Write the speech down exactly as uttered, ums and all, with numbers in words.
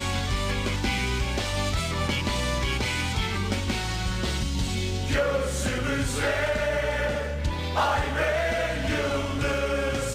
Göğsümüze ay